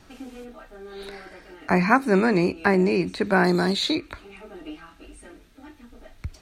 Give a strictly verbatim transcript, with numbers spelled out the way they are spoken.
I have the money I need to buy my sheep.